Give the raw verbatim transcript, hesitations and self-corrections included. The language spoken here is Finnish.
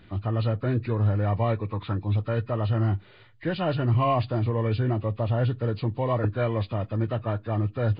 tällaisen penkkiurheilijan vaikutuksen, kun sä teit tällaisen kesäisen haasteen. Sulla oli siinä, tota, sä esittelit sun Polarin kellosta, että mitä kaikkea on nyt tehty